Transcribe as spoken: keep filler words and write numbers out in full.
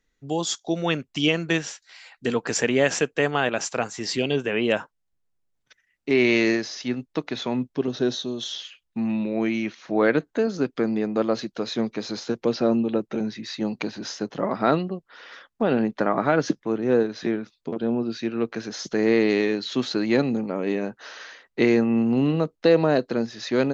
¿Vos cómo entiendes de lo que sería ese tema de las transiciones de vida? Eh, siento que son procesos muy fuertes dependiendo de la situación que se esté pasando, la transición que se esté trabajando. Bueno, ni trabajar se podría decir, podríamos decir lo que se esté sucediendo en la vida. En un tema de transiciones,